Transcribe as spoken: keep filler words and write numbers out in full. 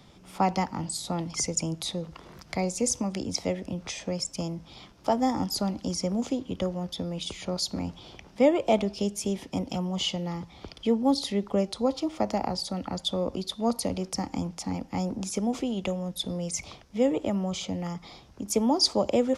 Father and Son Season two. Guys, this movie is very interesting. Father and Son is a movie you don't want to miss, trust me. Very educative and emotional. You won't regret watching Father and Son at all. It's worth your little and time, and it's a movie you don't want to miss. Very emotional. It's a must for every